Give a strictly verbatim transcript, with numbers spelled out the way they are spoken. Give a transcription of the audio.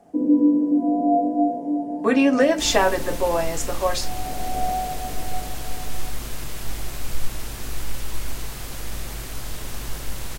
"Where do you live?" shouted the boy as the horse...